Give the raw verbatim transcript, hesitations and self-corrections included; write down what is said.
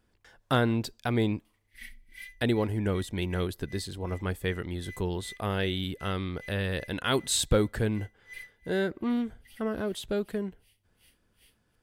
And, I mean, anyone who knows me knows that this is one of my favourite musicals. I am a, an outspoken... Uh, mm, am I outspoken?